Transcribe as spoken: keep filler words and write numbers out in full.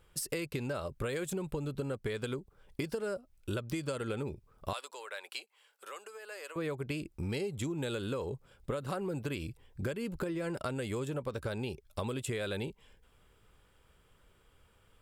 SA కింద ప్రయోజనం పొందుతున్న పేదలు, ఇతర లబ్ధిదారులను ఆదుకోవడానికి రెండువేల ఇరవై ఒకటి మే, జూన్ నెలల్లో ప్రధాన్ మంత్రి గరీబ్ కళ్యాణ్ అన్న యోజన పథకాన్ని అమలు చేయాలని